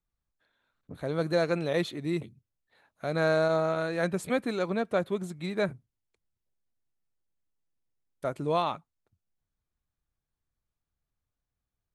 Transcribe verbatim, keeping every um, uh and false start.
خلي بالك دي اغاني العشق دي. انا يعني انت سمعت الاغنيه بتاعت ويجز الجديده بتاعت الوعد؟